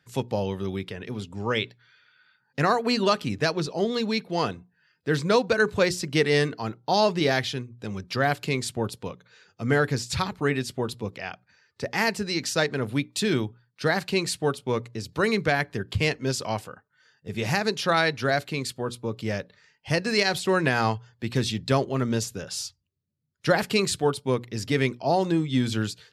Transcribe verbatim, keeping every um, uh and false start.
football over the weekend. It was great. And aren't we lucky? That was only week one. There's no better place to get in on all of the action than with DraftKings Sportsbook, America's top-rated sportsbook app. To add to the excitement of week two, DraftKings Sportsbook is bringing back their can't-miss offer. If you haven't tried DraftKings Sportsbook yet, head to the App Store now because you don't want to miss this. DraftKings Sportsbook is giving all new users